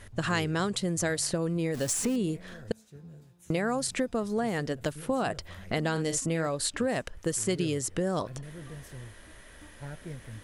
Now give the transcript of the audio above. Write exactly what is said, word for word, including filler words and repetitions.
The high mountains are so near the sea, the narrow strip of land at the foot, and on this narrow strip, the city is built.